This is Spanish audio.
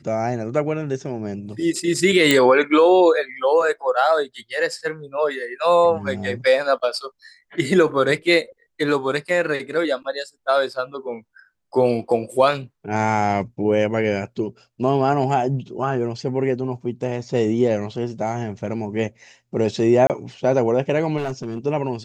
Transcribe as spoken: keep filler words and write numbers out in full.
esta vaina. ¿Tú te acuerdas de ese momento? Sí, sí, sí, que llevó el globo, el globo decorado y que quiere ser mi novia. Y no, hombre, qué Ajá. pena pasó. Y lo peor es que, y lo peor es que en el recreo ya María se estaba besando con, con, con Juan. Ah, pues, para que veas tú. No, mano, oja- oja, yo no sé por qué tú no fuiste ese día, yo no sé si estabas enfermo o qué, pero ese día, o sea, ¿te acuerdas que era como el lanzamiento de la promoción?